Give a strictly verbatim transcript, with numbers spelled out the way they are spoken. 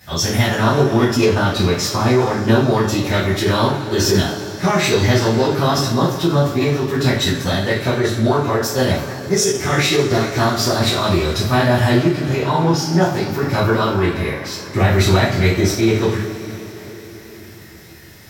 And have an auto warranty about to expire or no warranty coverage at all? Listen up. CarShield has a low-cost month-to-month vehicle protection plan that covers more parts than ever. Visit carshield dot com slash audio to find out how you can pay almost nothing for covered auto repairs. Drivers who activate this vehicle